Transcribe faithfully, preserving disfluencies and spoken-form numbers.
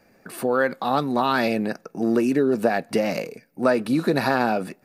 for it online later that day. Like, you can have